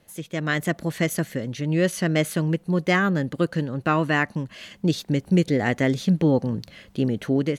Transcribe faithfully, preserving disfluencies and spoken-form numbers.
sich der Mainzer Professor für Ingenieursvermessung mit modernen Brücken und Bauwerken, nicht mit mittelalterlichen Burgen. Die Methode